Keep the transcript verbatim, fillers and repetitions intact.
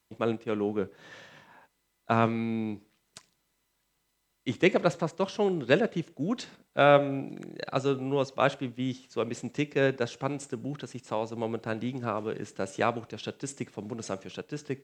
mal ein Theologe. Ähm, ich denke aber, das passt doch schon relativ gut. Ähm, also nur als Beispiel, wie ich so ein bisschen ticke. Das spannendste Buch, das ich zu Hause momentan liegen habe, ist das Jahrbuch der Statistik vom Bundesamt für Statistik.